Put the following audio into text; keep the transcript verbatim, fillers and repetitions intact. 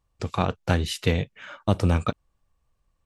とかあったりして、あとなんか